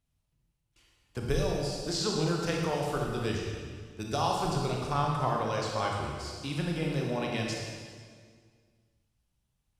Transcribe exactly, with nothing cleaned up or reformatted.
The Bills, this is a winner-take-all for the division. The Dolphins have been a clown car the last five weeks, even the game they won against